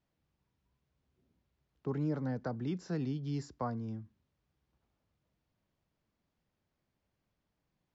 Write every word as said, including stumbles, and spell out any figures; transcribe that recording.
турнирная таблица лиги испании